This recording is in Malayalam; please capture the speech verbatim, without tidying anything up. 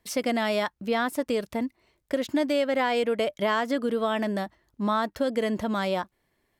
ർശകനായ വ്യാസതീർത്ഥൻ കൃഷ്ണദേവരായരുടെ രാജഗുരുവാണെന്ന് മാധ്വഗ്രന്ഥമായ